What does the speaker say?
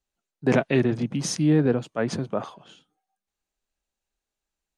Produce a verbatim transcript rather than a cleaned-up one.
de la Eredivisie de los Países Bajos.